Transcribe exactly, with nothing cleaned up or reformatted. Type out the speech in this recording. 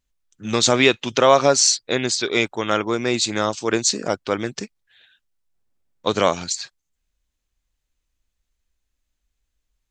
No sabía, ¿tú trabajas en esto, eh, con algo de medicina forense actualmente? ¿O trabajaste?